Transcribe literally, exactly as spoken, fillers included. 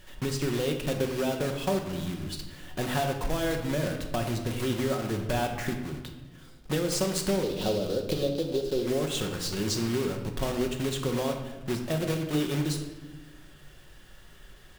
Mister Lake had been rather hardly used, and had acquired merit by his behavior under bad treatment. There was some story, however, connected with the war services in Europe upon which Miss Grammont was evidently indis-